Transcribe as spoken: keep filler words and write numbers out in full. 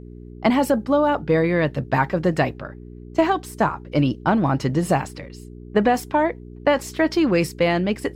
and has a blowout barrier at the back of the diaper to help stop any unwanted disasters. The best part? That stretchy waistband makes it